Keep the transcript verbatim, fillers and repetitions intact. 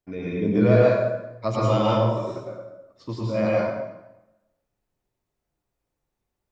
من دلوقتي حصل معايا موقف خصوص ده يعني.